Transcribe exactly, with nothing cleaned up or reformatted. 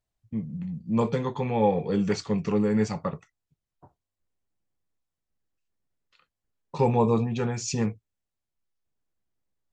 No tengo como el descontrol en esa parte. Como dos millones cien.